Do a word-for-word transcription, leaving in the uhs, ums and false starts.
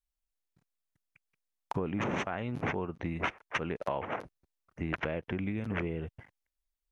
Qualifying for the playoffs, the Battalion were